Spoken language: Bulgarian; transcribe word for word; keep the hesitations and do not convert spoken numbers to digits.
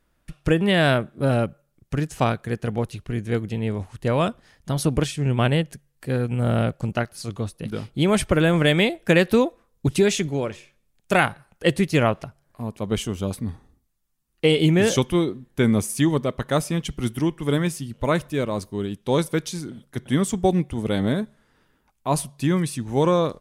предния, преди това, където работих преди две години в хотела, там се обръща внимание на контакта с гостите. Да. И имаш определено време, където отиваш и говориш. Тра, ето и ти работа. А, това беше ужасно. Е, име... Защото те насилват, а пък аз иначе през другото време си ги правих тия разговори. И т.е. вече, като имам свободното време, аз отивам и си говоря